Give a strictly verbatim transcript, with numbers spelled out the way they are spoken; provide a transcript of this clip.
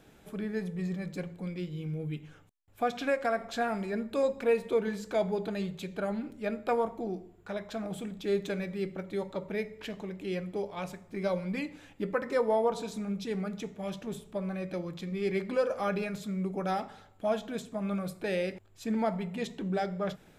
Free release business జరుపుకుంది ఈ movie. First day collection ఎంతో క్రేజ్తో release కాబోతున్న ఈ చిత్రం ఎంతవరకు కలెక్షన్ వసూలు చేయొచ్చు అనేది ప్రతి ఒక్క ప్రేక్షకులకి ఎంతో ఆసక్తిగా ఉంది. ఇప్పటికే ఓవర్సీస్ నుంచి మంచి పాజిటివ్ స్పందన అయితే వచ్చింది. రెగ్యులర్ ఆడియన్స్ నుండి కూడా పాజిటివ్ స్పందన వస్తే సినిమా బిగ్గెస్ట్ బ్లాక్ బస్టర్